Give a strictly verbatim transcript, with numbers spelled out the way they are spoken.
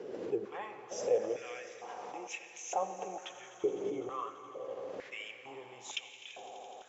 The banks then realized this had something to do with Iran. They immediately stopped.